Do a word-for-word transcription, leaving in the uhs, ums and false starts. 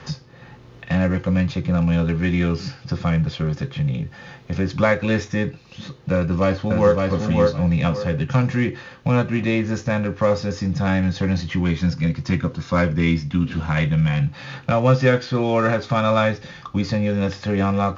and I recommend checking out my other videos to find the service that you need. If it's blacklisted, the device will the work, device but for use only outside the country. One or three days is standard processing time. In certain situations, it can take up to five days due to high demand. Now, once the actual order has finalized, we send you the necessary unlock